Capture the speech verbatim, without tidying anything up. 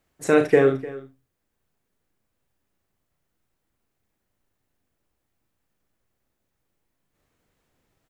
سنة كام؟